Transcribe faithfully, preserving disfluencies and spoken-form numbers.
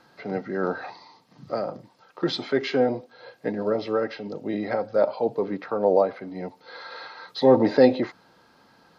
kind of your uh, crucifixion and your resurrection, that we have that hope of eternal life in you. So Lord, we thank you